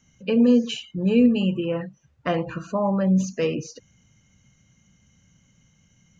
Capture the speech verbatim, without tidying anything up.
image, new media, and performance-based